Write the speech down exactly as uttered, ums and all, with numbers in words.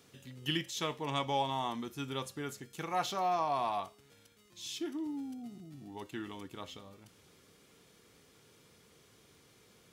glitchar på den här banan betyder att spelet ska krascha. Tjoho! Vad kul om det kraschar.